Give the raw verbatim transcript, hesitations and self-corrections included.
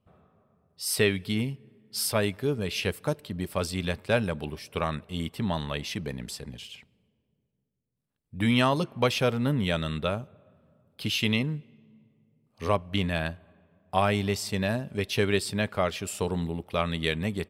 Sevgi, saygı ve şefkat gibi faziletlerle buluşturan eğitim anlayışı benimsenir. Dünyalık başarının yanında, kişinin Rabbine, ailesine ve çevresine karşı sorumluluklarını yerine getirmesi,